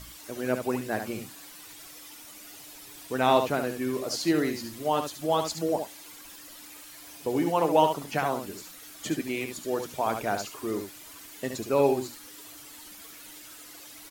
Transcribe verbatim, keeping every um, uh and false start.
and we ended up winning that game. We're now trying to do a series. He wants, wants more. But we want to welcome challenges to the Game Sports Podcast crew and to those